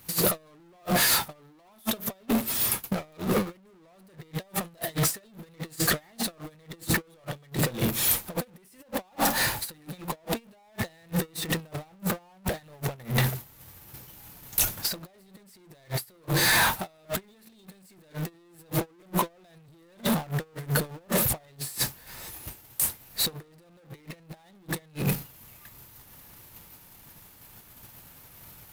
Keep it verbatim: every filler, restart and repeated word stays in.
uh, uh, lost a file, uh, when you lost the data from the Excel, when it is crashed or when it is closed automatically. Okay, this is a path, so you can copy that and paste it in the run prompt and open it. So guys, you can see that. So uh, previously you can see that there is a folder call, and here auto recover files. So based on the date and time, you can